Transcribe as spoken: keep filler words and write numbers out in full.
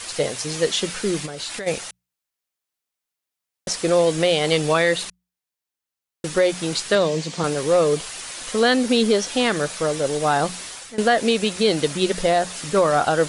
circumstances that should prove my strength. Ask an old man in wire breaking stones upon the road to lend me his hammer for a little while, and let me begin to beat a path to Dora out of